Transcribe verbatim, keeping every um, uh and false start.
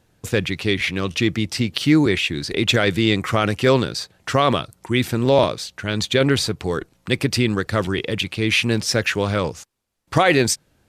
education, L G B T Q issues, H I V and chronic illness, trauma, grief and loss, transgender support, nicotine recovery, education, and sexual health. Pride Institute